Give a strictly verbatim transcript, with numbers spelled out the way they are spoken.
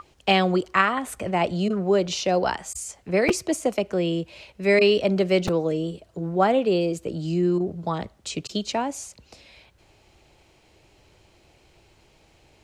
And we ask that you would show us very specifically, very individually, what it is that you want to teach us.